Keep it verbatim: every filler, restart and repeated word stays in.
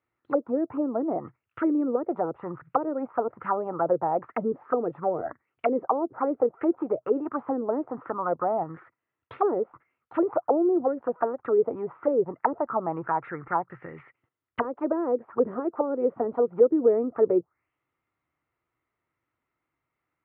Like European linen, premium luggage options, buttery soft Italian leather bags, and so much more. And is all priced at fifty to eighty percent less than similar brands. Plus, Quince only works with factories that use safe and ethical manufacturing practices. Pack your bags with high-quality essentials you'll be wearing for big...